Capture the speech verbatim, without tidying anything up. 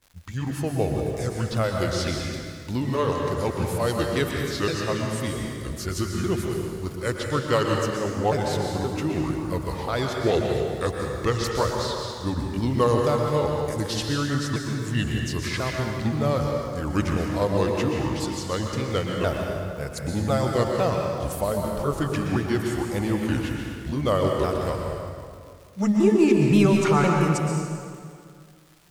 Beautiful moment every time they see it. Blue Gnarl can help you find the gift that says how you feel and says it beautifully with expert guidance and a wide assortment of jewelry of the highest quality at the best price. Go to Blue Nile dot com and experience the convenience of shopping Blue Nile, the original online jeweler since nineteen ninety-nine. That's Blue Nile dot com to find the perfect jewelry gift for any occasion. Blue Nile dot com. When you need mealtime